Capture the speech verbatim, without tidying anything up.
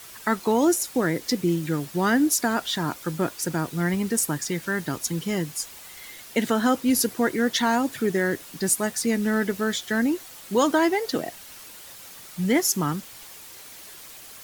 Our goal is for it to be your one-stop shop for books about learning and dyslexia for adults and kids. If it'll help you support your child through their dyslexia neurodiverse journey, we'll dive into it. This month,